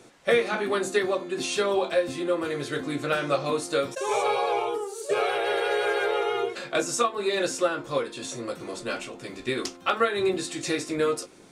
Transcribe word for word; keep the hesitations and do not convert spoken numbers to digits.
Hey, happy Wednesday, welcome to the show. As you know, my name is Rick Leaf and I'm the host of As a sommelier and a slam poet, it just seemed like the most natural thing to do. I'm writing industry tasting notes.